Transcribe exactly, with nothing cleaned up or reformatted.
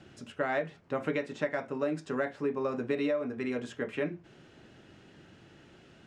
subscribed. Don't forget to check out the links directly below the video in the video description.